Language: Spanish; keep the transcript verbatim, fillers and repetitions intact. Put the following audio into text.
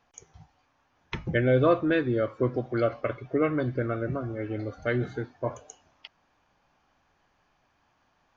En la Edad Media fue popular particularmente en Alemania y en los Países Bajos.